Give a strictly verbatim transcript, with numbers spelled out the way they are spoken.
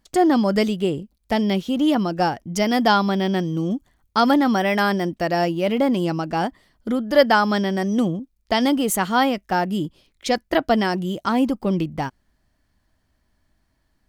ಕೃಷ್ಣನ ಮೊದಲಿಗೆ ತನ್ನ ಹಿರಿಯ ಮಗ ಜನದಾಮನನನ್ನೂ ಅವನ ಮರಣಾನಂತರ ಎರಡನೆಯ ಮಗ ರುದ್ರದಾಮನನನ್ನೂ ತನಗೆ ಸಹಾಯಕ್ಕಾಗಿ ಕ್ಷತ್ರಪನಾಗಿ ಆಯ್ದುಕೊಂಡಿದ್ದ.